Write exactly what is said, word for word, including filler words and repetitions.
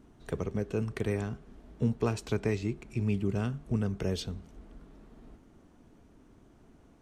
que permeten crear un pla estratègic i millorar una empresa.